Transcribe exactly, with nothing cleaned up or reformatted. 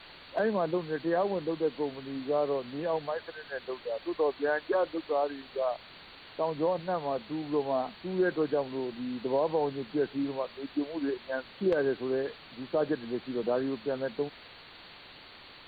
အဲ့မှာလုပ်နေတရားဝင်လုပ်တဲ့ကုမ္ပဏီကတော့မြေအောင်မိုင်းစနစ်နဲ့လုပ်တာသို့တော်ပြန်ကြလုပ်တာတွေကတောင်ကျောနှံ့မှာတူးလို့မှတူးတဲ့အတွက်ကြောင့်လို့ဒီသဘာဝပေါင်းကြီးပြည့်စည်လို့မှမြေကျမှုတွေအများကြီးရတယ်ဆိုတော့ဒီစားချက်တွေရှိတော့ဒါတွေကိုပြန်လဲတုံး